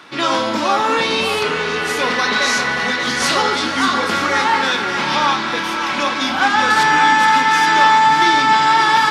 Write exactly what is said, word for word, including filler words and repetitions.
No worries. So I guess when you told you you were pregnant, heartless, not even your screams could stop me.